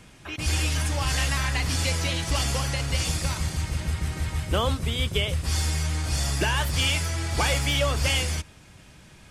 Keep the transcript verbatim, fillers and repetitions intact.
Non pighe, plastic, wifi o ten.